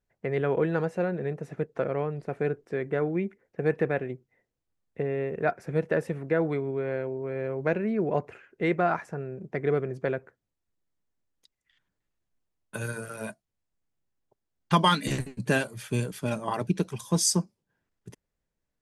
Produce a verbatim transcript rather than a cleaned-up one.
يعني لو قلنا مثلا ان انت سافرت طيران، سافرت جوي، سافرت بري، إيه لا سافرت اسف جوي و- و- وبري وقطر، ايه بقى احسن تجربة بالنسبة لك؟ آه طبعا انت في في عربيتك الخاصه